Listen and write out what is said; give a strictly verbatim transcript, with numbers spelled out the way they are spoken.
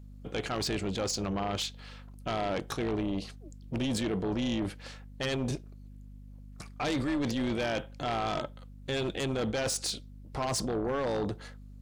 that conversation with Justin Amash uh, clearly leads you to believe. And I agree with you that uh, in, in the best possible world,